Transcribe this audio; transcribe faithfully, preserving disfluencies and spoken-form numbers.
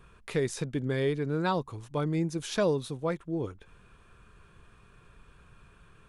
case had been made in an alcove by means of shelves of white wood.